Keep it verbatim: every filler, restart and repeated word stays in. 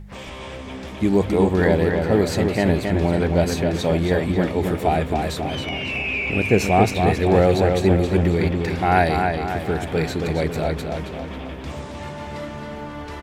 You look over at it, Carlos Santana's been one of their best hitters all year. He went oh for five in this one. With this loss today, the Royals actually moved into a tie for first place with the White Sox.